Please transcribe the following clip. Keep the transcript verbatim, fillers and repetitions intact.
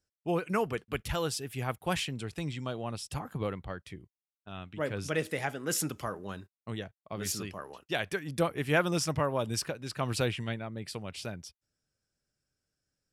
Well, no, but but tell us if you have questions or things you might want us to talk about in part two. Uh, because right, but if they haven't listened to part one, oh yeah, obviously listen to part one. Yeah, don't, you don't. If you haven't listened to part one, this this conversation might not make so much sense.